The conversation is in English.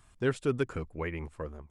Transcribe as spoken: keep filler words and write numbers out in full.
There stood the cook waiting for them.